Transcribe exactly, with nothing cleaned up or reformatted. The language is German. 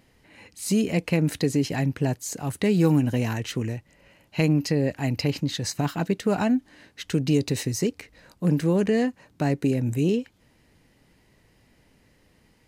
Sie erkämpfte sich einen Platz auf der Jungen Realschule, hängte ein technisches Fachabitur an, studierte Physik und wurde bei B M W